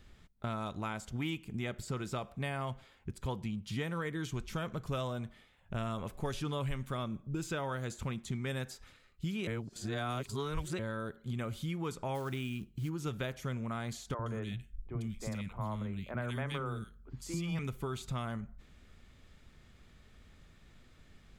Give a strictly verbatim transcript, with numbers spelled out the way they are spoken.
uh, last week. The episode is up now. It's called Degenerators with Trent McClellan. Um, of course, you'll know him from This Hour Has twenty-two minutes. He, uh, you know, he was already, he was a veteran when I started doing stand-up comedy. And I remember seeing him the first time